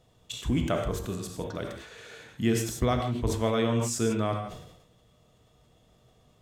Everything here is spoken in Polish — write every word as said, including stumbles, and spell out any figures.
tweeta prosto ze Spotlight. Jest plugin pozwalający na